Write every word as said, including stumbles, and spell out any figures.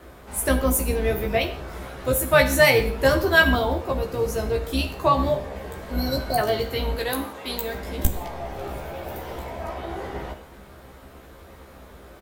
Estão conseguindo me ouvir bem? Você pode usar ele tanto na mão, como eu estou usando aqui, como no Nutella. Ele tem um grampinho aqui.